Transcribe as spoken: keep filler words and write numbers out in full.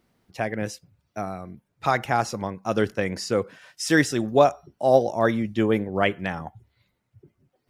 Protagonist um, podcast, among other things. So seriously, what all are you doing right now?